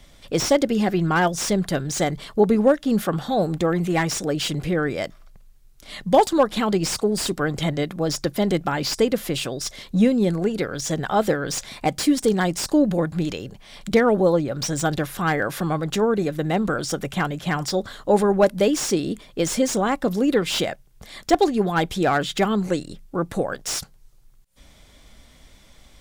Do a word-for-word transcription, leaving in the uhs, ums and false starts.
is said to be having mild symptoms and will be working from home during the isolation period. Baltimore County school superintendent was defended by state officials, union leaders, and others at Tuesday night's school board meeting. Darrell Williams is under fire from a majority of the members of the county council over what they see is his lack of leadership. W I P R's John Lee reports.